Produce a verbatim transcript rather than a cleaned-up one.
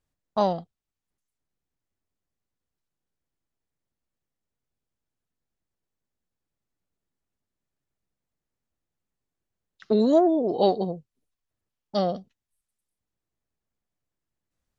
어, 오, 어, 어, 어,